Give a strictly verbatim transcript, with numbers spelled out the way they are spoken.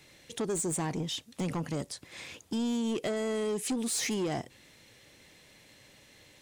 todas as áreas, em concreto. E a filosofia